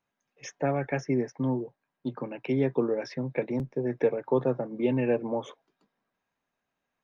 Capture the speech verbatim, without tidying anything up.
estaba casi desnudo, y con aquella coloración caliente de terracota también era hermoso.